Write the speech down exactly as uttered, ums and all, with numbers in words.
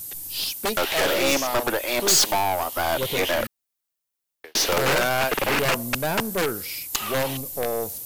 Speak okay, aim, remember to aim small on that unit. So that we are members, one of